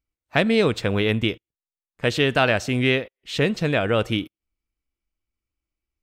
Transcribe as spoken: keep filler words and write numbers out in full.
还没有成为恩典。可是到了新约，神成了肉体，